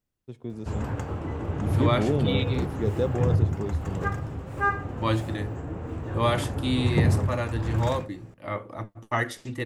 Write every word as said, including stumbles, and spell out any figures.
essas coisas assim. E foi Eu acho bom, né? que Eu fiquei até bom nessas coisas também. pode crer. Eu acho que essa parada de hobby, a, a parte